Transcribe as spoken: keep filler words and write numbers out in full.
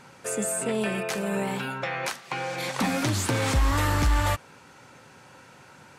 It's a cigarette. I wish that I